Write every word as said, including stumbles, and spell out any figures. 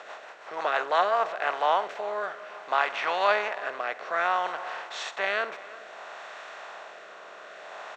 whom I love and long for, my joy and my crown, stand